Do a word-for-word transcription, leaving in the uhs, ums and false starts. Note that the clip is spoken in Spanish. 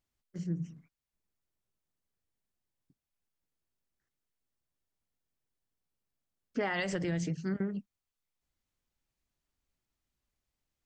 Ujú. Claro, eso te iba a decir. Ujú.